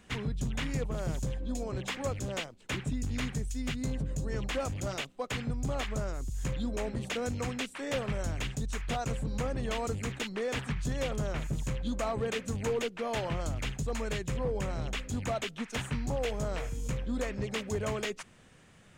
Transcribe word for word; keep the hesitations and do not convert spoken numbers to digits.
Who'd you live, huh? You on a truck, huh? With T Vs and C Ds rimmed up, huh? Fucking them up, huh? You won't be stunting on your cell, huh? Get your partner some money orders and commit it to jail, huh? You about ready to roll a go, huh? Some of that draw, huh? You about to get you some more, huh? You that nigga with all that